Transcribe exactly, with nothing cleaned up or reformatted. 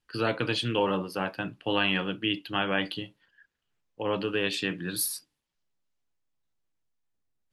Kız arkadaşım da oralı zaten, Polonyalı. Bir ihtimal belki orada da yaşayabiliriz.